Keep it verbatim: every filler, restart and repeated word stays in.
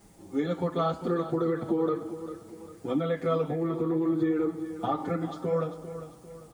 వేల కోట్ల ఆస్తులను కూడబెట్టుకోవడం, వందల ఎకరాల భూములు కొనుగోలు చేయడం, ఆక్రమించుకోవడం,